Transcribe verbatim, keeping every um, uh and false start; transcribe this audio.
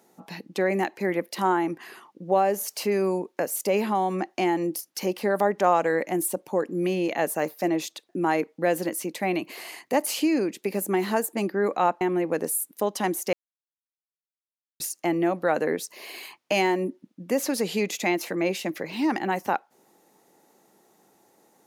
during that period of time was to uh, stay home and take care of our daughter and support me as I finished my residency training. That's huge because my husband grew up in a family with a full-time stay and no brothers. And this was a huge transformation for him. And I thought,